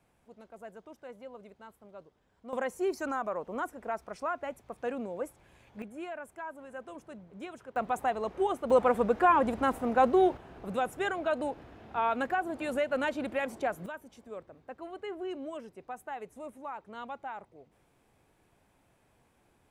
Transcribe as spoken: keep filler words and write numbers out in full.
Будут наказать за то, что я сделала в две тысячи девятнадцатом году. Но в России все наоборот. У нас как раз прошла, опять повторю, новость, где рассказывается о том, что девушка там поставила пост, это было про ФБК в две тысячи девятнадцатом году, в двадцать первом году. А наказывать ее за это начали прямо сейчас, в двадцать четвёртом. Так вот и вы можете поставить свой флаг на аватарку